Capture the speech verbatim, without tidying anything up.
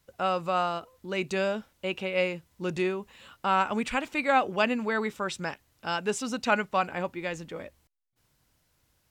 of uh, Les Deux, a k a. Ledoux, uh, and we try to figure out when and where we first met. Uh, this was a ton of fun. I hope you guys enjoy it.